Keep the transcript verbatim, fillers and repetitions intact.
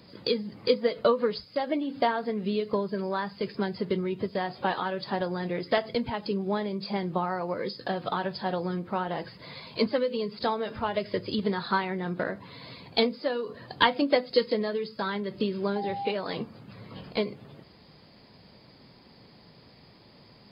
is, is that over seventy thousand vehicles in the last six months have been repossessed by auto title lenders. That's impacting one in ten borrowers of auto title loan products. In some of the installment products, that's even a higher number. And so I think that's just another sign that these loans are failing. And